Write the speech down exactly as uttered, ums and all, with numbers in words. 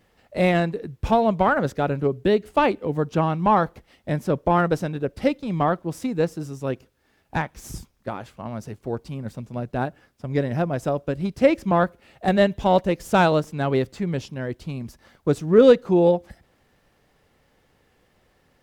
And Paul and Barnabas got into a big fight over John Mark, and so Barnabas ended up taking Mark. We'll see this. This is like Acts, gosh, I want to say fourteen or something like that, so I'm getting ahead of myself. But he takes Mark, and then Paul takes Silas, and now we have two missionary teams. What's really cool